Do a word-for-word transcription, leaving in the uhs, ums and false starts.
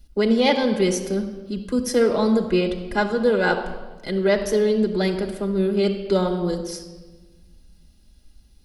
When he had undressed her, he put her on the bed, covered her up, and wrapped her in the blanket from her head downwards.